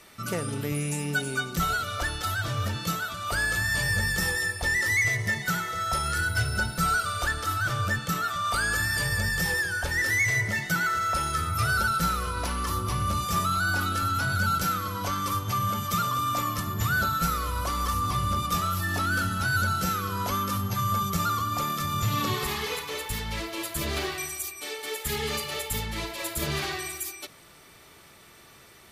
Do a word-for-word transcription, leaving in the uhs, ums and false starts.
ਚੱਲੇ।